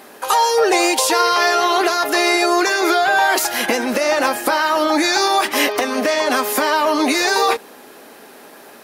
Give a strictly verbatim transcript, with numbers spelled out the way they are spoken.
Only child of the universe, and then I found you, and then I found you.